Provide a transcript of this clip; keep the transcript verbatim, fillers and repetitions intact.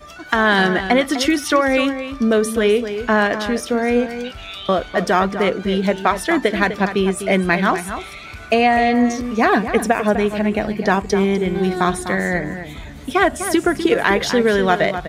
Um, and it's a true story, mostly uh, true story. A dog that we had fostered that had puppies in my house. And yeah, it's about how they kind of get like adopted and we foster. Yeah, it's super cute. I actually really love it.